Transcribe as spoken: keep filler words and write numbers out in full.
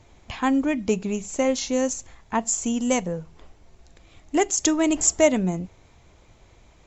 one hundred degrees Celsius at sea level. Let's do an experiment.